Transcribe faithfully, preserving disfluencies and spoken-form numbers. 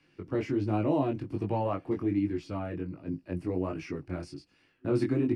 The pressure is not on to put the ball out quickly to either side and, and, and throw a lot of short passes. That was a good indication.